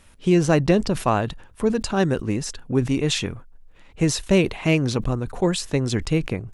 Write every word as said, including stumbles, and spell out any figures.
He is identified, for the time at least, with the issue. His fate hangs upon the course things are taking.